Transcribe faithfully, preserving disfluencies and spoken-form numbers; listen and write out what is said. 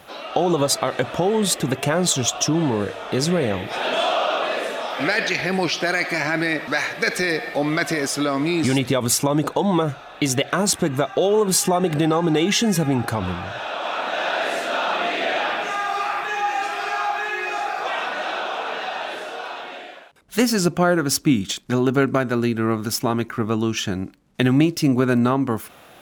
All of us are opposed to the cancerous tumor, Israel. Unity of Islamic Ummah is the aspect that all of Islamic denominations have in common. This is a part of a speech delivered by the leader of the Islamic Revolution in a meeting with a number of